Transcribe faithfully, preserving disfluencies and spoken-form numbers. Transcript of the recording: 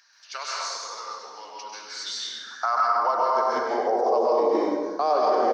Just for the połączenie C. Um, what the people of Gauteng are here.